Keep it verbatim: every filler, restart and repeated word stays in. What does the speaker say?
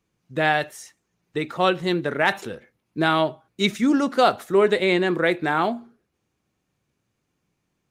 that they called him the Rattler. Now, if you look up Florida A and M right now,